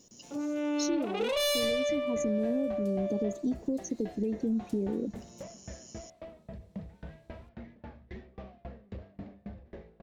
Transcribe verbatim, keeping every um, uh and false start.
Here, the laser has a narrow beam that is equal to the gradient period.